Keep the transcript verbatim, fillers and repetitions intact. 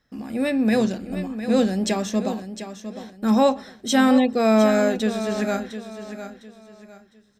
嘛，因为没有人了嘛，没有人教社保。然后像那个就是这个就是这个就是这个